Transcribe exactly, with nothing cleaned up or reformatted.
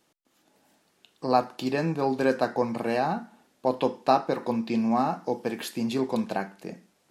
L'adquirent del dret a conrear pot optar per continuar o per extingir el contracte.